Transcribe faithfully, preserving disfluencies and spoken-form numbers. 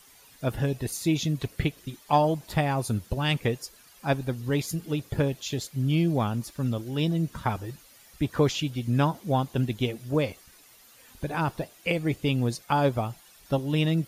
of her decision to pick the old towels and blankets over the recently purchased new ones from the linen cupboard because she did not want them to get wet. But after everything was over, the linen